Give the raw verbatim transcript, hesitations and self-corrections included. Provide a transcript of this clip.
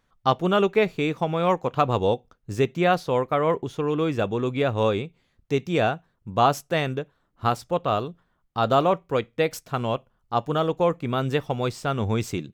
আপোনালোকে সেই সময়ৰ কথা ভাৱক যেতিয়া চৰকাৰৰ ওচৰলৈ যাবলগীয়া হয় তেতিয়া বাছ ষ্টেণ্ড, হাস্পতাল, আদালত প্ৰত্যেক স্থানত আপোনালোকৰ কিমান যে সমস্যা নহৈছিল